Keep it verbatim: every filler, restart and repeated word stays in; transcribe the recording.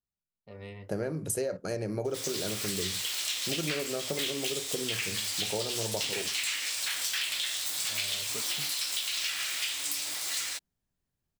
تمام. تمام، بس هي يعني موجودة في كل الأماكن دي. ممكن نقول نعتبر نقول موجودة في كل مكان، مكونة من أربع حروف. آه كرسي.